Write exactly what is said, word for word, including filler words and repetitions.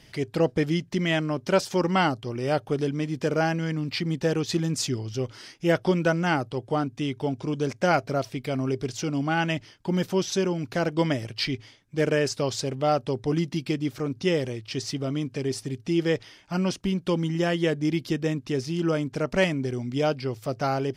che troppe vittime hanno trasformato le acque del Mediterraneo in un cimitero silenzioso e ha condannato quanti con crudeltà trafficano le persone umane come fossero un cargo merci. Del resto ha osservato politiche di frontiere eccessivamente restrittive hanno spinto migliaia di richiedenti asilo a intraprendere un viaggio fatale